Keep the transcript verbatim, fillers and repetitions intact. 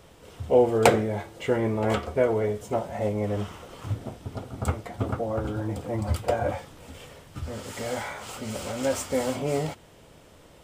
over the uh, drain line. That way it's not hanging in any kind of water or anything like that. There we go. Clean up my mess down here.